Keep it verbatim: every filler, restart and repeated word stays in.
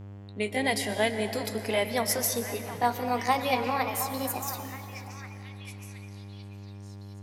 L'état naturel n'est autre que la vie en société, parvenant graduellement à la civilisation.